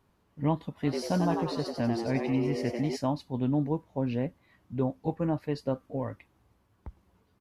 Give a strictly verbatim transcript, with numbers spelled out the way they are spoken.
L'entreprise Sun Microsystems a utilisé cette licence pour de nombreux projets, dont OpenOffice point org.